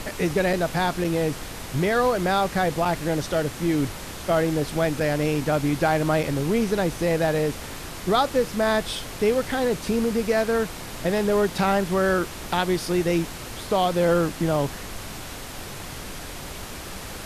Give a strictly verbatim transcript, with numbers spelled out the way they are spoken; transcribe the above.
is going to end up happening is Miro and Malachi Black are going to start a feud starting this Wednesday on A E W Dynamite. And the reason I say that is throughout this match, they were kind of teaming together. And then there were times where obviously they saw their, you know,